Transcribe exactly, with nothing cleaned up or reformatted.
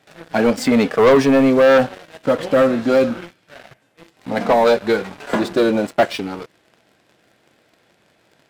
I don't see any corrosion anywhere. Truck started good. I'm going to call that good. I just did an inspection of it.